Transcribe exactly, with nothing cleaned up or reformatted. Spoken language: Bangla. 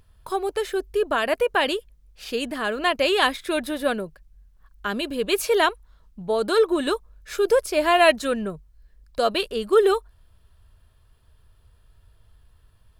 ক্ষমতা সত্যিই বাড়াতে পারি সেই ধারণাটাই আশ্চর্যজনক। আমি ভেবেছিলাম বদলগুলো শুধু চেহারার জন্য, তবে এগুলো